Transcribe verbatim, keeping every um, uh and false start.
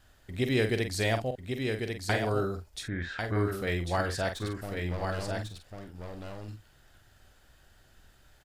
To give you a good example, to give you a good example, I were to spoof a wireless access point, a wireless access point well known.